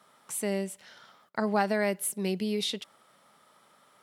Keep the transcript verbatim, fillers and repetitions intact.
or whether it's maybe you should